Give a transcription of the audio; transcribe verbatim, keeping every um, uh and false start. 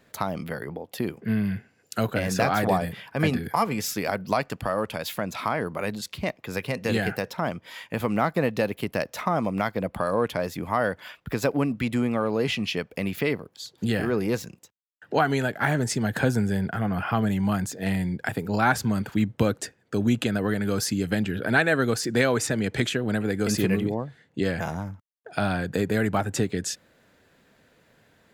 time variable too. Mm. Okay, and so that's I why. Didn't. I mean, I obviously, I'd like to prioritize friends higher, but I just can't because I can't dedicate yeah. that time. And if I'm not going to dedicate that time, I'm not going to prioritize you higher because that wouldn't be doing our relationship any favors. Yeah, it really isn't. Well, I mean, like I haven't seen my cousins in I don't know how many months, and I think last month we booked the weekend that we're going to go see Avengers, and I never go see. They always send me a picture whenever they go Infinity see Infinity War. Yeah, ah. uh, they they already bought the tickets.